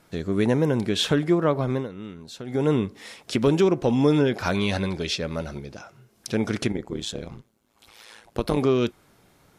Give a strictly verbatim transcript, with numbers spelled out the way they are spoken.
네, 그 왜냐면은 그 설교라고 하면은 설교는 기본적으로 본문을 강의하는 것이야만 합니다. 저는 그렇게 믿고 있어요. 보통 그